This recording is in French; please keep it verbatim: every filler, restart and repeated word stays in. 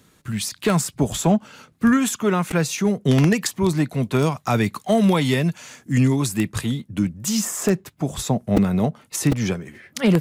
plus quinze pour cent. Plus que l'inflation, on explose les compteurs avec en moyenne une hausse des prix de dix-sept pour cent en un an. C'est du jamais vu. Et le